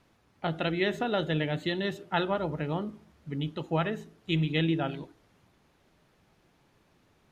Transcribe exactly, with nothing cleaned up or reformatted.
Atraviesa las delegaciones Álvaro Obregón, Benito Juárez y Miguel Hidalgo.